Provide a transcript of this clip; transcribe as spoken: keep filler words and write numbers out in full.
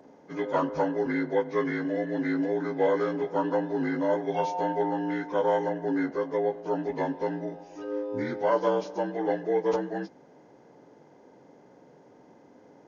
కంఠంబుని బొజ్జని మోముని మౌలి బాలేందు ఖండంబుని నాలుగు హస్తంబులుని కరాలంబుని పెద్ద వక్త్రంబు దంతంబు నీ పాదహస్తంబు లంబోదరంబు